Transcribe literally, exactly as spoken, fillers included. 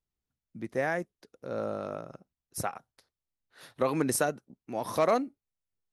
بتاعت آه سعد. رغم ان سعد مؤخرا